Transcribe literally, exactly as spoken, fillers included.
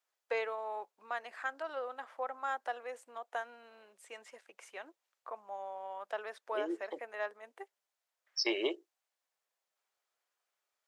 pero manejándolo de una forma tal vez no tan ciencia ficción como tal vez pueda Sí, ser generalmente. sí.